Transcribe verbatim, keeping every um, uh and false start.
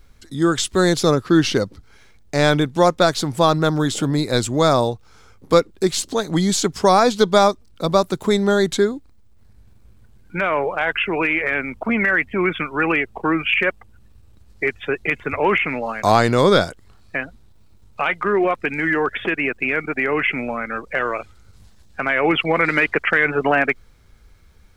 your experience on a cruise ship, and it brought back some fond memories for me as well. But explain, were you surprised about, about the Queen Mary two? No, actually, and Queen Mary two isn't really a cruise ship. It's a, it's an ocean liner. I know that. And I grew up in New York City at the end of the ocean liner era, and I always wanted to make a transatlantic